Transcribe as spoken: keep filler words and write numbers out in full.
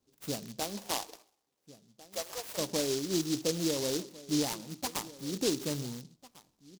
简单化了，整个社会日益分裂为两大敌对阵营，